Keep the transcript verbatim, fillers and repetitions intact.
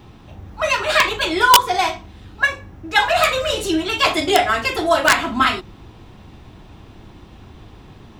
มันยังไม่ทันได้เป็นลูกซะเลยมันยังไม่ทันได้มีชีวิตเลยแกจะเดือดร้อนแกจะโวยวายทำไม